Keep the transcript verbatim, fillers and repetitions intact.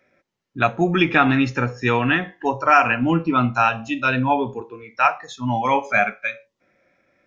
La pubblica amministrazione può trarre molti vantaggi dalle nuove opportunità che sono ora offerte.